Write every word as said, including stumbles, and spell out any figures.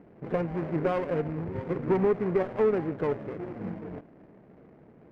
countries develop, um, promoting their own agriculture.